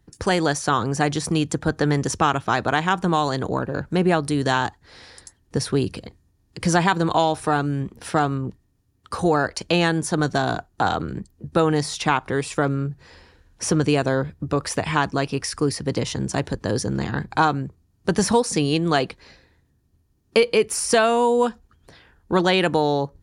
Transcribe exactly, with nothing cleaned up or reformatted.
playlist songs. I just need to put them into Spotify, but I have them all in order. Maybe I'll do that this week because I have them all from from Court and some of the um, bonus chapters from some of the other books that had like exclusive editions. I put those in there. Um, but this whole scene, like, it, it's so relatable